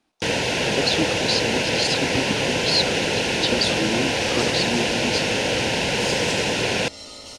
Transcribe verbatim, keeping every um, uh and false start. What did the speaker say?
La version française, distribuée par Ubisoft, tient son nom du parc The Movie Land.